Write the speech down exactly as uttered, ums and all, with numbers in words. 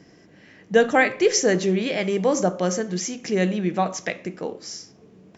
the corrective surgery enables the person to see clearly without spectacles